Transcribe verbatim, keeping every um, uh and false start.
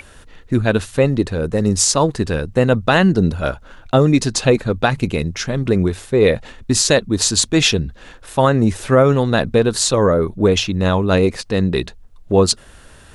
who had offended her, then insulted her, then abandoned her, only to take her back again, trembling with fear, beset with suspicion, finally thrown on that bed of sorrow where she now lay extended, was